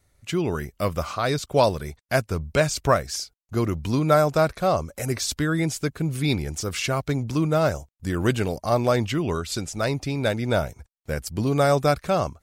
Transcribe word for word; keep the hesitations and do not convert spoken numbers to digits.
Jewelry of the highest quality at the best price. Go to Blue Nile dot com and experience the convenience of shopping Blue Nile, the original online jeweler since nineteen ninety-nine. That's Blue Nile dot com.